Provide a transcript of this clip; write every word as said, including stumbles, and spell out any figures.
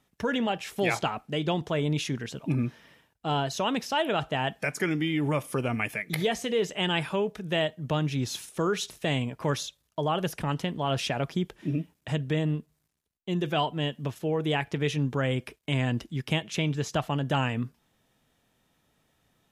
Pretty much full yeah. stop. They don't play any shooters at all. Mm-hmm. Uh, so I'm excited about that. That's going to be rough for them, I think. Yes, it is. And I hope that Bungie's first thing, of course, a lot of this content, a lot of Shadowkeep, mm-hmm. had been in development before the Activision break, and you can't change this stuff on a dime.